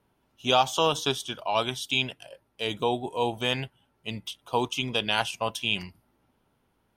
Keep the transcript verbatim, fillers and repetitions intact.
He also assisted Augustine Eguavoen in coaching the national team.